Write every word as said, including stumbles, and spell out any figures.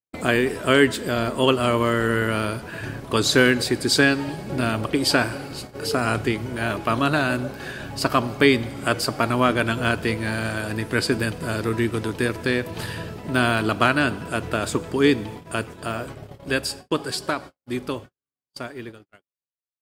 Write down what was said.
I urge uh, all our uh, concerned citizen na makiisa sa ating uh, pamahalaan, sa campaign at sa panawagan ng ating uh, ni President uh, Rodrigo Duterte na labanan at uh, sugpuin at uh, let's put a stop dito sa illegal drugs.